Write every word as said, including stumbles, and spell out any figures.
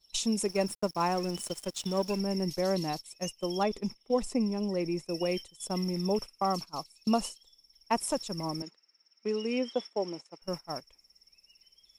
actions against the violence of such noblemen and baronets as delight in forcing young ladies away to some remote farmhouse must, at such a moment, relieve the fullness of her heart.